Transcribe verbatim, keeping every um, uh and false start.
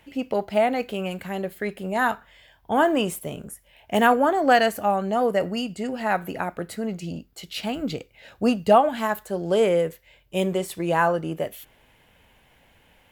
people panicking and kind of freaking out on these things. And I want to let us all know that we do have the opportunity to change it. We don't have to live in this reality that